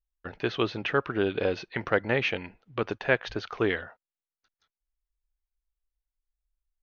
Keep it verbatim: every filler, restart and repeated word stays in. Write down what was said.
this was interpreted as impregnation, but the text is clear.